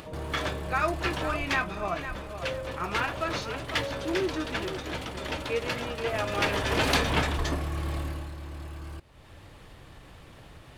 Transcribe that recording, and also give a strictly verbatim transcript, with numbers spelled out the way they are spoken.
কাউকে করি না ভয়, আমার পাশে তুমি যদি কেড়ে নিলে আমার